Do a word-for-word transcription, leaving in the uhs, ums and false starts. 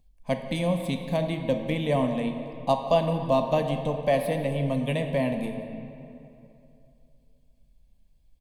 ਹੱਟੀਓਂ ਸੀਖਾਂ ਦੀ ਡੱਬੀ ਲਿਆਉਣ ਲਈ ਆਪਾਂ ਨੂੰ ਬਾਬਾ ਜੀ ਤੋਂ ਪੈਸੇ ਨਹੀਂ ਮੰਗਣੇ ਪੈਣਗੇ।